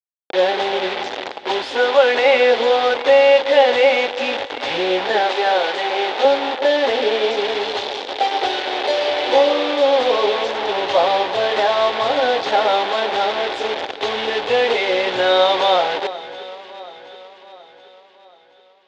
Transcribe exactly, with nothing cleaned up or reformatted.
उसवणे होते खरे की हे नव्याने गुंतणे ओ बाबड्या माझ्या मनाचे उलगडे नावा